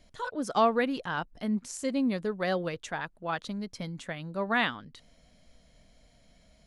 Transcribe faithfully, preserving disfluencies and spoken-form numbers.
Tot was already up and sitting near the railway track watching the tin train go round.